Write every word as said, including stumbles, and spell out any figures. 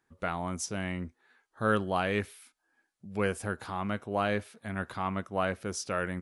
balancing her life with her comic life, and her comic life is starting